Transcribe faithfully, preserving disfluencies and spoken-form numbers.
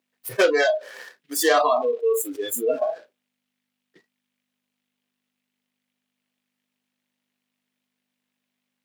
对不对？不需要花那么多时间，是吧？